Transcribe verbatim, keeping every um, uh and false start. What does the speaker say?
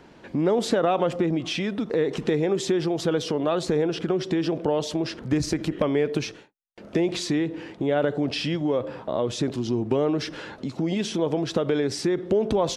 Não será mais permitido é, que terrenos sejam selecionados, terrenos que não estejam próximos desses equipamentos. Tem que ser em área contígua aos centros urbanos e, com isso, nós vamos estabelecer pontuações